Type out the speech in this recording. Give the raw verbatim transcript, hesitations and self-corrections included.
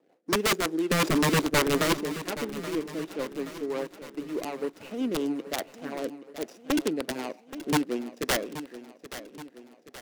leaders of leaders and leaders of organizations, how can you be intentional to ensure that you are retaining that talent that's thinking about leaving today?